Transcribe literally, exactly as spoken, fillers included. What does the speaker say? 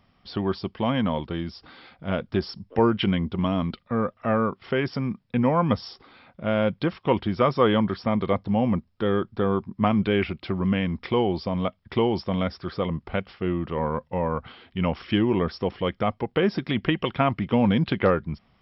who are supplying all these, uh, this burgeoning demand, are, are facing enormous uh, difficulties. As I understand it at the moment, they're they're mandated to remain closed, unle- closed unless they're selling pet food or, or, you know, fuel or stuff like that. But basically, people can't be going into gardens.